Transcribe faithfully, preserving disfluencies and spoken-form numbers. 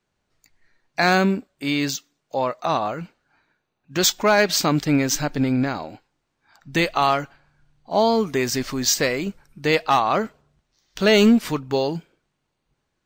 Am, is, or are describe something is happening now. They are all this if we say they are playing football,